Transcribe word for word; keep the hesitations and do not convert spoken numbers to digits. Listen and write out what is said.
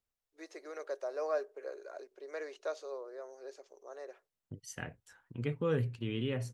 viste que uno cataloga al, al primer vistazo, digamos, de esa manera. Exacto. ¿En qué juego describirías